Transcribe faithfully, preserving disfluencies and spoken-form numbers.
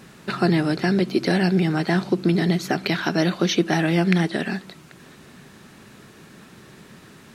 خانواده‌ام به دیدارم می آمدن خوب می دانستم که خبر خوشی برایم ندارند.